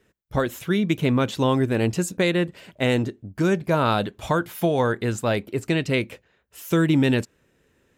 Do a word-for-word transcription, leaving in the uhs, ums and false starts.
Part three became much longer than anticipated, and good God, part four is like, it's going to take thirty minutes.